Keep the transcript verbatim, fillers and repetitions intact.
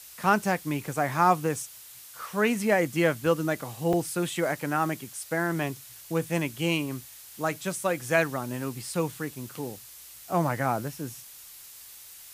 contact me because I have this crazy idea of building like a whole socioeconomic experiment within a game, like just like Zed Run, and it would be so freaking cool. Oh my god, this is